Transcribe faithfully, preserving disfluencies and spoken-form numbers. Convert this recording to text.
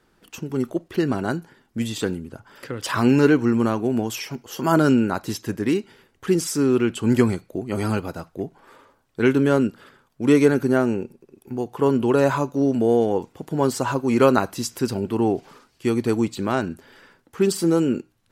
충분히 꼽힐 만한 뮤지션입니다. 그렇죠. 장르를 불문하고 뭐 수, 수많은 아티스트들이 프린스를 존경했고 영향을 받았고 예를 들면 우리에게는 그냥 뭐 그런 노래하고 뭐 퍼포먼스하고 이런 아티스트 정도로 기억이 되고 있지만 프린스는